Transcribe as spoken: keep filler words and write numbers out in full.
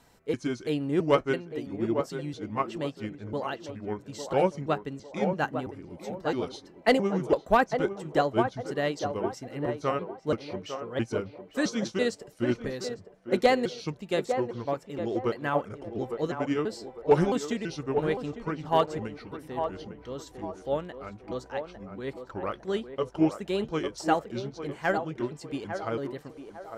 It is a new weapon that you will want to use in matchmaking and will actually be one of the starting weapons in that new Halo two playlist. Anyway, we've got quite a bit to delve into today, so without wasting any more time, let's jump straight in. First things first, third person. Again, this is something I've spoken about a little bit now in a couple of other videos. Well, Halo Studios have been working pretty hard to make sure that third person does feel fun and does actually work correctly. Of course, the gameplay itself isn't inherently going to be entirely different